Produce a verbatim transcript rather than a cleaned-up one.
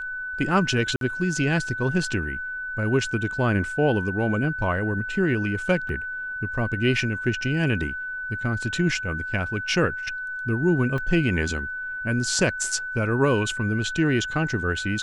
The objects of ecclesiastical history, by which the decline and fall of the Roman Empire were materially affected, the propagation of Christianity, the constitution of the Catholic Church, the ruin of paganism, and the sects that arose from the mysterious controversies